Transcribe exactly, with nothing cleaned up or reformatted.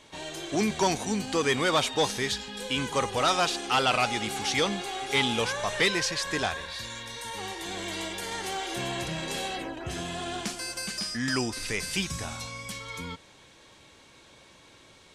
Un conjunto de nuevas voces incorporadas a la radiodifusión en los papeles estelares. Lucecita.